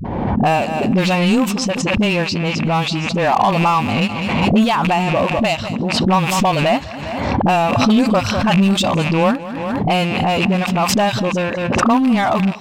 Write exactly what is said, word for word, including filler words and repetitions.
Uh, er zijn heel veel Z Z P'ers in deze branche die sleuren allemaal mee. En ja, wij hebben ook pech. Onze plannen vallen weg. Uh, gelukkig gaat nieuws altijd door. En uh, ik ben ervan overtuigd dat er het komende jaar ook nog